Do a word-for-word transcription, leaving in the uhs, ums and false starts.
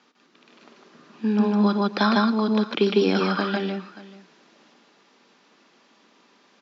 Ну вот так вот приехали.